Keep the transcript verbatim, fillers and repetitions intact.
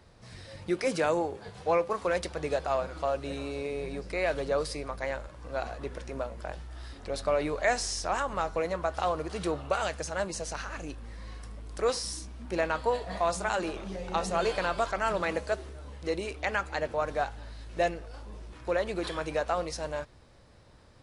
U K jauh, walaupun kuliah cepat tiga tahun. Kalau di U K agak jauh sih, makanya nggak dipertimbangkan. Terus kalau U S lama, kuliahnya empat tahun, gitu jauh banget, kesana bisa sehari. Terus pilihan aku ke Australia. Australia kenapa? Karena lumayan deket, jadi enak, ada keluarga. Dan kuliahnya juga cuma tiga tahun di sana.